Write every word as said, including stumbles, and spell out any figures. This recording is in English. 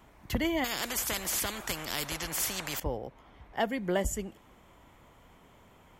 Today I understand something I didn't see before. Every blessing